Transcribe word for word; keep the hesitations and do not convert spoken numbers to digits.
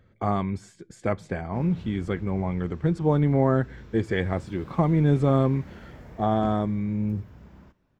um, st- steps down. He's like no longer the principal anymore. They say it has to do with communism. Um,